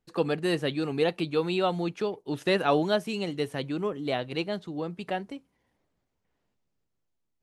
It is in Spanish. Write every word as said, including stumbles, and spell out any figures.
comer de desayuno. Mira que yo me iba mucho. ¿Ustedes aún así en el desayuno le agregan su buen picante?